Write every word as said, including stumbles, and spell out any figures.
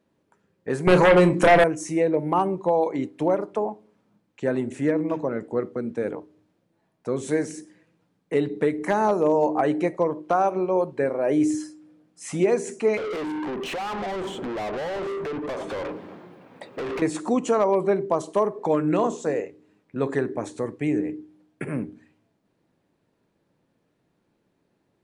Es mejor entrar al cielo manco y tuerto que al infierno con el cuerpo entero. Entonces, el pecado hay que cortarlo de raíz, si es que escuchamos la voz del pastor. El que escucha la voz del pastor conoce lo que el pastor pide.